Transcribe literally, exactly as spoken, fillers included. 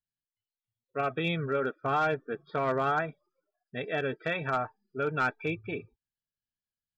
Rabim wrote a five, V'tzarai, Ne'eroteha lo natiti.